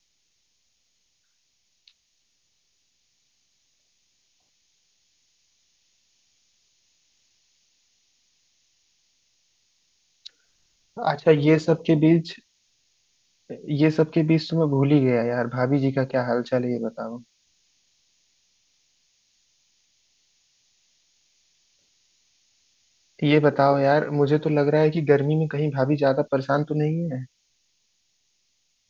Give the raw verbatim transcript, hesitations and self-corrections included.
अच्छा, ये सब के बीच ये सब के बीच तो मैं भूल ही गया यार, भाभी जी का क्या हाल चाल है ये बताओ। ये बताओ यार, मुझे तो लग रहा है कि गर्मी में कहीं भाभी ज्यादा परेशान तो नहीं है।